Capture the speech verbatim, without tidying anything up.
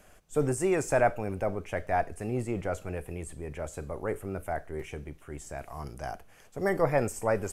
So the Z is set up, and we have to double check that. It's an easy adjustment if it needs to be adjusted, but right from the factory it should be preset on that. So I'm going to go ahead and slide this